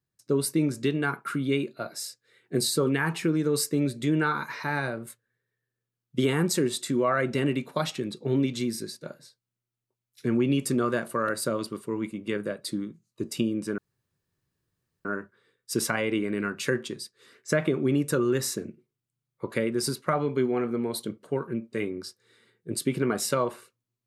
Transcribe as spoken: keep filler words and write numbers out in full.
Those things did not create us. And so naturally, those things do not have the answers to our identity questions. Only Jesus does. And we need to know that for ourselves before we could give that to the teens in our society and in our churches. Second, we need to listen. Okay, this is probably one of the most important things. And speaking to myself,